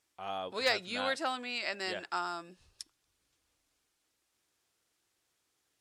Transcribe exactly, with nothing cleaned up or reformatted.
Uh, well, yeah, you not, were telling me, and then yeah. um,